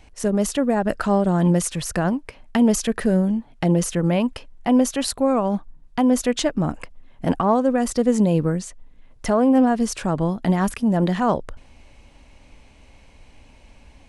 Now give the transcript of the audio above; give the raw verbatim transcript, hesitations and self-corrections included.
So Mister Rabbit called on Mister Skunk, and Mister Coon, and Mister Mink, and Mister Squirrel, and Mister Chipmunk, and all the rest of his neighbors, telling them of his trouble and asking them to help.